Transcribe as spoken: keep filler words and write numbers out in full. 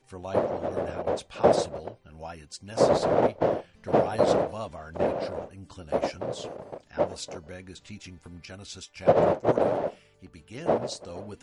for Life will learn how it's possible and why it's necessary to rise above our natural inclinations. Alistair Begg is teaching from Genesis chapter forty. He begins, though, with